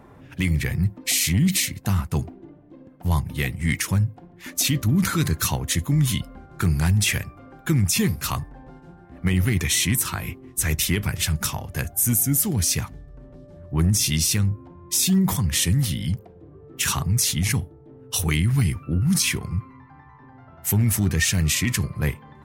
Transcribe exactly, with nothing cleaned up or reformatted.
令人食指大动。望眼欲穿，其独特的烤制工艺更安全、更健康。美味的食材在铁板上烤得滋滋作响，闻其香，心旷神怡；尝其肉，回味无穷。丰富的膳食种类